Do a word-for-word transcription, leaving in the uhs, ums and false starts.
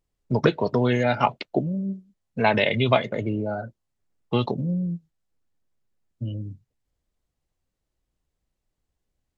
Mục đích của tôi ờ, học cũng là để như vậy, tại vì ờ, tôi cũng ừ,